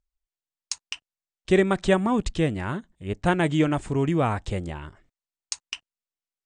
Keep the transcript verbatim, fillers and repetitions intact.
Kĩrĩma kĩa Mount Kenya gĩtanagio na bũrũri wa Kenya.